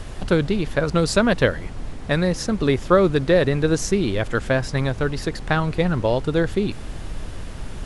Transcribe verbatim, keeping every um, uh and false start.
Atodif has no cemetery, and they simply throw the dead into the sea after fastening a thirty-six pound cannonball to their feet.